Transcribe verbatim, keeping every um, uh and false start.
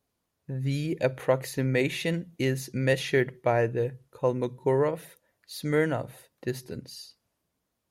The approximation is measured by the Kolmogorov-Smirnov distance.